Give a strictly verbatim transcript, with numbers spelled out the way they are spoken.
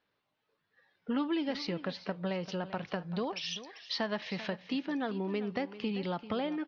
L'obligació que estableix l'apartat dos s'ha de fer efectiva en el moment d'adquirir la plena